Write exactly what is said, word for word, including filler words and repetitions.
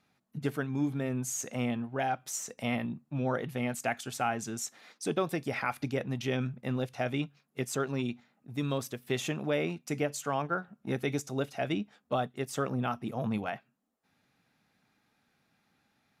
different movements and reps and more advanced exercises. So don't think you have to get in the gym and lift heavy. It's certainly the most efficient way to get stronger, I think, is to lift heavy, but it's certainly not the only way.